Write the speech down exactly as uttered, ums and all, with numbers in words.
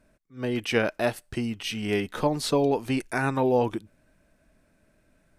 Major F P G A console, the analog